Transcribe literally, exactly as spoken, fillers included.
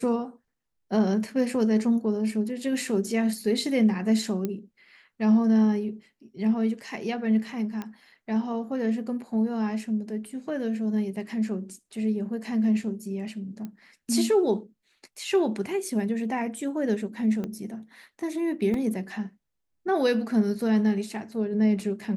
说，呃，特别是我在中国的时候，就这个手机啊，随时得拿在手里，然后呢，有然后就看，要不然就看一看，然后或者是跟朋友啊什么的聚会的时候呢，也在看手机，就是也会看看手机啊什么的。其实嗯，我其实我不太喜欢，就是大家聚会的时候看手机的，但是因为别人也在看，那我也不可能坐在那里傻坐着，那也只有看。